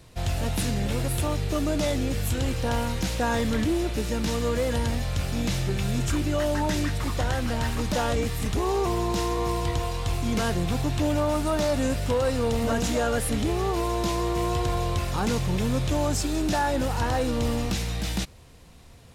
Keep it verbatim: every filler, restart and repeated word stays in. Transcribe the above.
夏メロがそっと胸についたタイムループじゃ戻れないいっぷんいちびょうを生きてたんだ歌い継ごう今でも心躍れる恋を待ち合わせようあの頃の等身大の愛を